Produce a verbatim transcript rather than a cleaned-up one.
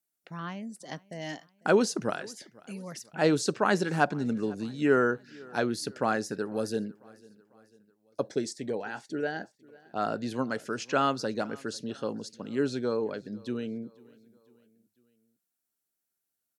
surprised at the... I was surprised. You were surprised. I was surprised that it happened in the middle of the year. I was surprised that there wasn't a place to go after that. Uh, these weren't my first jobs. I got my first smicha almost twenty years ago. I've been doing